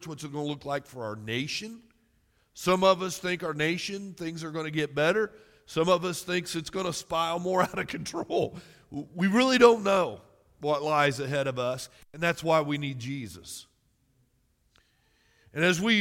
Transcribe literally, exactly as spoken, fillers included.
what's it going to look like for our nation. Some of us think our nation, things are going to get better. Some of us think it's going to spiral more out of control. We really don't know what lies ahead of us, and that's why we need Jesus. And as we